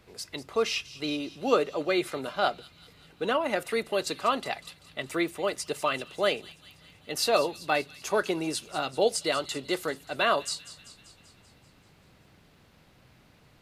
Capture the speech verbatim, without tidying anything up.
and push the wood away from the hub. But now I have three points of contact, and three points define a plane. And so, by torquing these uh, bolts down to different amounts,